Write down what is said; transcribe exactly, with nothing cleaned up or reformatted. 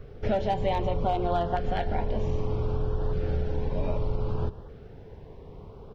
Coach asked the anti-play in your life outside practice.